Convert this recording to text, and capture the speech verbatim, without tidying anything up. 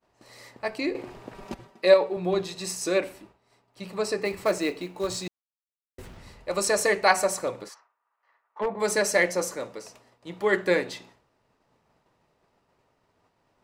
Aqui é o mode de surf. O que, que você tem que fazer aqui consiste é você acertar essas rampas. Como que você acerta essas rampas? Importante.